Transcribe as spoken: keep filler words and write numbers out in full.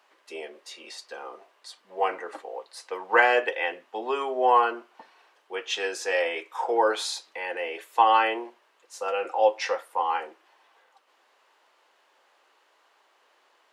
D M T stone. It's wonderful. It's the red and blue one, which is a coarse and a fine. It's not an ultra fine.